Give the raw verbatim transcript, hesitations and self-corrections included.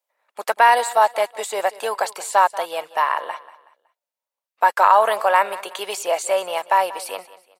mutta päällysvaatteet pysyivät tiukasti saattajien päällä. Vaikka aurinko lämmitti kivisiä seiniä päivisin,